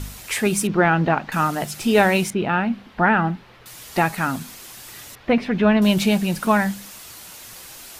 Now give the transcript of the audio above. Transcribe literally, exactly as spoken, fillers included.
traci brown dot com. That's T R A C I Brown dot com. Thanks for joining me in Champions Corner.